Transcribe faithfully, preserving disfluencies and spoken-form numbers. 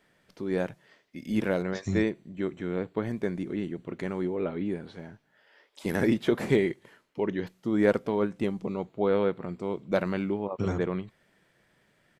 estudiar. Y, y Sí, realmente yo, yo después entendí, oye, ¿yo por qué no vivo la vida? O sea, ¿quién ha dicho que por yo estudiar todo el tiempo no puedo de pronto darme el lujo de claro. aprender un...